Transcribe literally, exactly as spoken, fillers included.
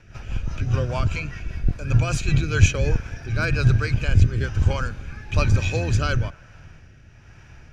People are walking, and the buskers do their show. The guy does the breakdance over here at the corner, plugs the whole sidewalk.